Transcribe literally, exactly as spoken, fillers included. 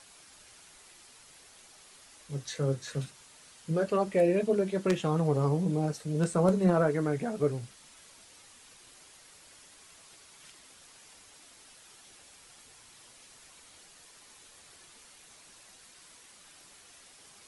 अच्छा अच्छा। मैं थोड़ा कैरियर को लेके परेशान हो रहा हूँ। मैं मुझे समझ नहीं आ रहा कि मैं क्या करूँ।